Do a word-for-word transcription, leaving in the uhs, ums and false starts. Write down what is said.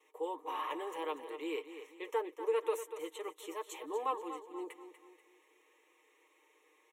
그 많은 사람들이 일단 우리가 또 대체로 기사 제목만 보는